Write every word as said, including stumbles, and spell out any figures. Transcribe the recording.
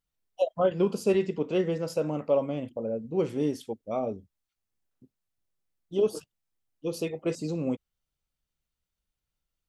Mas luta seria tipo três vezes na semana, pelo menos, tá ligado? Duas vezes, se for o caso. E eu, sei- eu sei que eu preciso muito.